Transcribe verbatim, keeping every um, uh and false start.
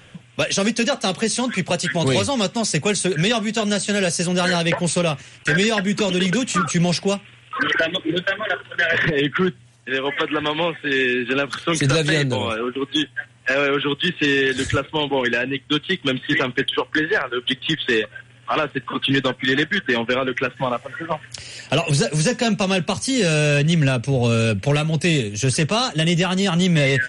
Bah, j'ai envie de te dire, t'es impressionnant depuis pratiquement trois oui. ans maintenant. C'est quoi le meilleur buteur de national la saison dernière avec Consola? T'es meilleur buteur de Ligue deux, tu, tu manges quoi? Notamment, notamment la première. Écoute, les repas de la maman, c'est, j'ai l'impression que c'est de la viande. Bon, aujourd'hui, euh, aujourd'hui, c'est le classement. Bon, il est anecdotique, même si ça me fait toujours plaisir. L'objectif, c'est, voilà, c'est de continuer d'empiler les buts et on verra le classement à la fin de saison. Alors, vous êtes quand même pas mal parti, euh, Nîmes, là, pour, euh, pour la montée. Je sais pas. L'année dernière, Nîmes